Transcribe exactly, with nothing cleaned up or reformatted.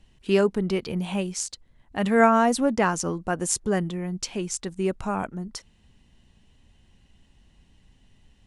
He opened it in haste, and her eyes were dazzled by the splendor and taste of the apartment.